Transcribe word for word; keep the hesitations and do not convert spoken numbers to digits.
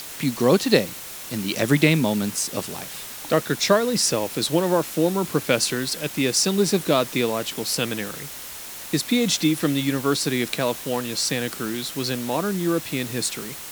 help you grow today in the everyday moments of life. Doctor Charlie Self is one of our former professors at the Assemblies of God Theological Seminary. His P H D from the University of California, Santa Cruz was in modern European history,